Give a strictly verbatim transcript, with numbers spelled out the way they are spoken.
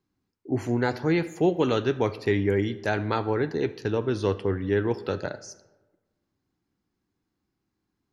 عفونتهای فوق العاده باکتریایی در موارد ابتلا به ذات‌الریه رخ داده است.